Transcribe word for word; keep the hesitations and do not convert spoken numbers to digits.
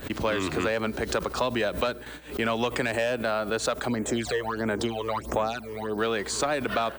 players because mm-hmm. they haven't picked up a club yet. But, you know, looking ahead, uh, this upcoming Tuesday, we're going to duel North Platte, and we're really excited about